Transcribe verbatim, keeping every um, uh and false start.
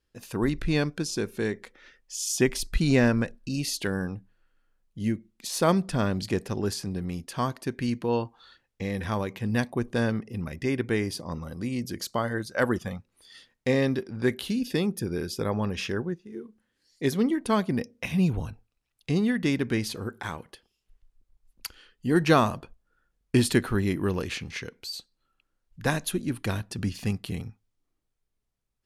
three p.m. Pacific, six p.m. Eastern, you sometimes get to listen to me talk to people and how I connect with them in my database, online leads, expires, everything. And the key thing to this that I want to share with you is when you're talking to anyone in your database or out, your job is to create relationships. That's what you've got to be thinking.